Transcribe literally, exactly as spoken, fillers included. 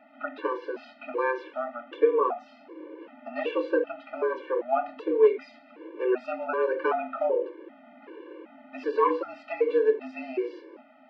Pertussis can last for up to two months. Initial symptoms can last for one to two weeks and resemble that of the common cold. This is also the stage of the disease